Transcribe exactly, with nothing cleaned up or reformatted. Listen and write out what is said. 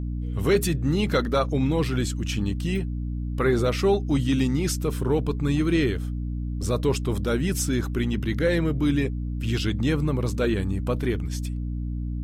В эти дни, когда умножились ученики, произошел у эллинистов ропот на евреев за то, что вдовицы их пренебрегаемы были в ежедневном раздаянии потребностей.